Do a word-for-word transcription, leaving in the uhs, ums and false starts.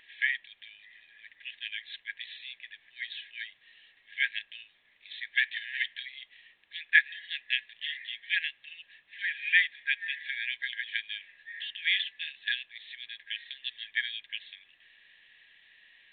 feito do Porta cinquenta e cinco e depois foi governador em cinquenta e oito e quando terminou o mandato de governador foi eleito deputado federal pelo Rio de Janeiro. Tudo isso baseado em cima da educação, da bandeira da educação.